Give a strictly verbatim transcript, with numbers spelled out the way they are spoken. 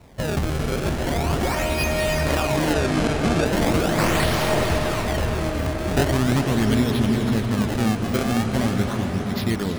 Bienvenidos amigos al noticiero